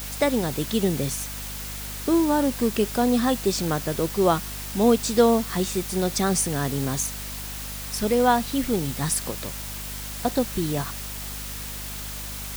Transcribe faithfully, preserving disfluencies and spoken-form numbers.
したりができるんです。運悪く血管に入ってしまった毒はもう一度排泄のチャンスがあります。それは皮膚に出すこと。アトピーや